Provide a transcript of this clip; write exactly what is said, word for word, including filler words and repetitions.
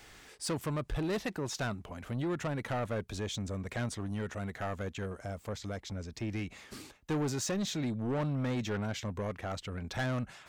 So from a political standpoint, when you were trying to carve out positions on the council, when you were trying to carve out your uh, first election as a T D, there was essentially one major national broadcaster in town